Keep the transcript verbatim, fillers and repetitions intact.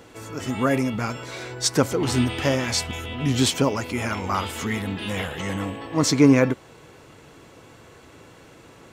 I think writing about stuff that was in the past, you just felt like you had a lot of freedom there, you know. Once again, you had to